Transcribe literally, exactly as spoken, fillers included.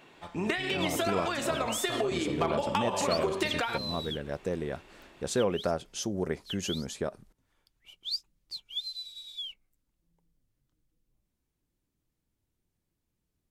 Ndenge misala oyo eza dans se boye bango awa mpona koteka maanviljelijä Telia. Ja se oli tämä suuri kysymys. Ja